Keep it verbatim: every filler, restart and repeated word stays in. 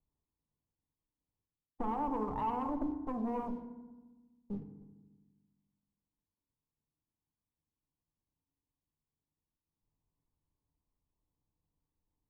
Sério? É, tipo,